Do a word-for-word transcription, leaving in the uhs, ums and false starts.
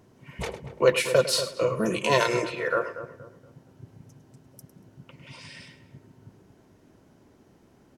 which fits over the end here.